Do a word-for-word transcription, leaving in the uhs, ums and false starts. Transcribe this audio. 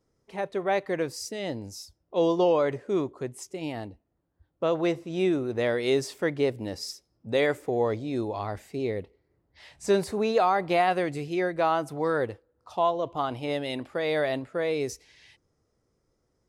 kept a record of sins, O Lord, who could stand? But with you there is forgiveness, therefore you are feared. Since we are gathered to hear God's word, call upon him in prayer and praise.